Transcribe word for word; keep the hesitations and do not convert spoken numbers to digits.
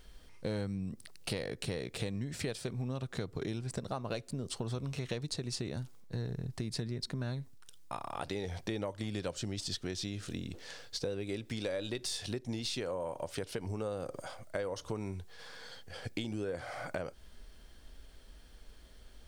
Øhm, kan, kan, kan en ny Fiat fem hundrede, der kører på el, hvis den rammer rigtig ned, tror du så, den kan revitalisere øh, det italienske mærke? Ah, det, det er nok lige lidt optimistisk, vil jeg sige, fordi stadigvæk elbiler er lidt, lidt niche, og, og Fiat fem hundrede er jo også kun en ud af, af